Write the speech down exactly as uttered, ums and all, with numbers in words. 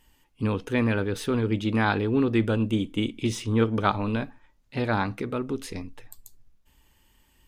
Inoltre, nella versione originale, uno dei banditi, il signor Brown, era anche balbuziente.